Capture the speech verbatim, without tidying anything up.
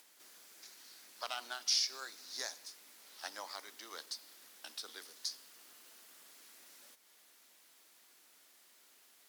But I'm not sure yet I know how to do it and to live it.